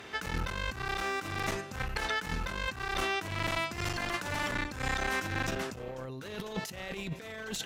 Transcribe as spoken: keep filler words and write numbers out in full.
Poor little teddy bears